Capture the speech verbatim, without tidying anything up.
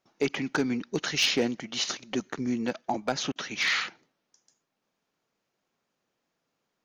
est une commune autrichienne du district de Gmünd en Basse-Autriche.